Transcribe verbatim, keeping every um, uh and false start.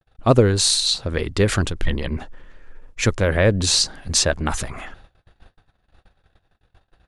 Others, of a different opinion, shook their heads and said nothing.